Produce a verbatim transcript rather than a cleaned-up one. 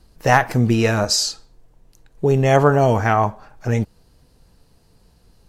That can be us. We never know how an